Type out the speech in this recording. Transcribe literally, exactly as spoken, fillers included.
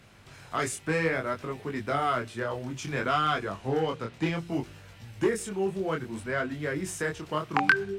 A espera, a tranquilidade, o itinerário, a rota, tempo desse novo ônibus, né? A linha I sete quatro um.